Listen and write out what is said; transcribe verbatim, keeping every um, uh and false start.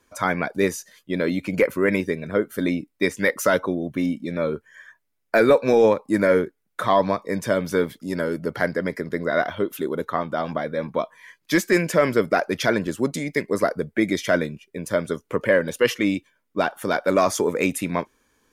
time like this, you know, you can get through anything. And hopefully this next cycle will be, you know, a lot more, you know, calmer in terms of, you know, the pandemic and things like that. Hopefully it would have calmed down by then. But just in terms of like the challenges, what do you think was like the biggest challenge in terms of preparing, especially like for like the last sort of eighteen months